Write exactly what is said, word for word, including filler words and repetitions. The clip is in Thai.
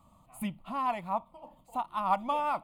สิบห้าเลยครับสะอาดมาก